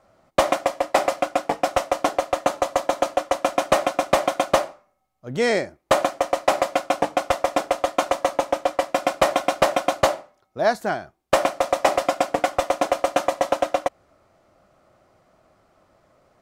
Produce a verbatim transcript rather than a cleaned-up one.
Again. Last time.